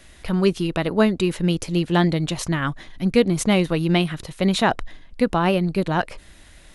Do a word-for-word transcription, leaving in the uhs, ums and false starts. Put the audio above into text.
come with you, but it won't do for me to leave London just now, and goodness knows where you may have to finish up. Goodbye and good luck.